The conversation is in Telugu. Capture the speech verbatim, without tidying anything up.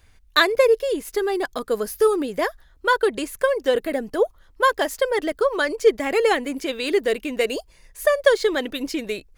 అందరికి ఇష్టమైన ఒక వస్తువు మీద మాకు డిస్కౌంట్ దొరకడంతో మా కస్టమర్లకు మంచి ధరలు అందించే వీలు దొరికిందని సంతోషమనిపించింది.